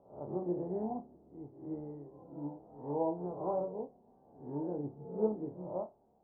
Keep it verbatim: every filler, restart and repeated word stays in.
lo que tenemos es que lo vamos a hacer algo de una decisión que FIFA